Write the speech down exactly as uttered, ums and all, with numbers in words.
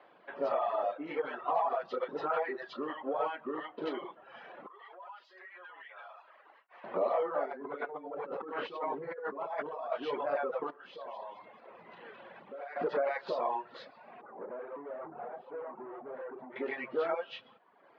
Uh, even odds, but tonight it's Group One, Group Two. Group One City Arena. All right, we're going to go with the first song here. Black Lodge, you'll have the first song. Back-to-back songs. We're going to be on the last one. We're going to be getting judged.